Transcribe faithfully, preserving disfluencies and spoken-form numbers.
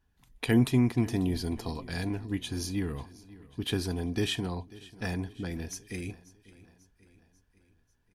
Counting continues until n reaches zero, which is an additional n minus a.